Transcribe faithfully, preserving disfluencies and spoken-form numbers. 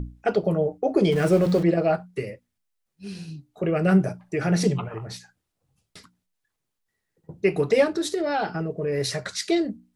あとこの奥に謎の扉があって、これは何だっていう話にもなりました。で、ご提案としては、あのこれ、借地権